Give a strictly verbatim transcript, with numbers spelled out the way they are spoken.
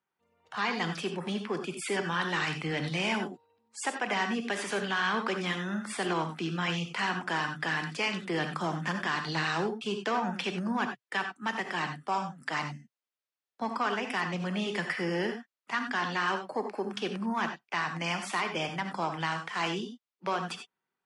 ภายหลังที่บ่มีผู้ติดเชื้อมาหลายเดือนแล้วสัปดาห์นี้ประชาชนลาวก็ยังฉลองปีใหม่ท่ามกลางการแจ้งเตือนของทางการลาวที่ต้องเข้มงวดกับมาตรการป้องกันหัวข้อรายการในมื้อนี้ก็คือทางการลาวควบคุมเข้มงวดตามแนวชายแดนน้ำของลาวไทยบ่อน